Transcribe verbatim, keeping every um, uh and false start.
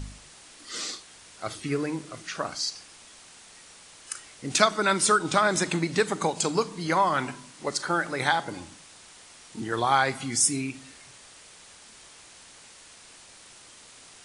A feeling of trust. In tough and uncertain times, it can be difficult to look beyond what's currently happening. In your life, you see